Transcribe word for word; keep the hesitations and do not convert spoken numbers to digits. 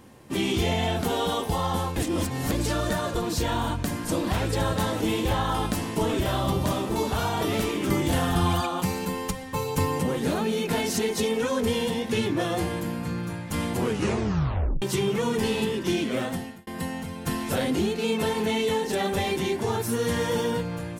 以耶和华拯救到冬夏，从海角到天涯，我要欢呼哈利路亚。我要以感谢进入你的门，我要进入你的院，在你的门内有佳美的果子，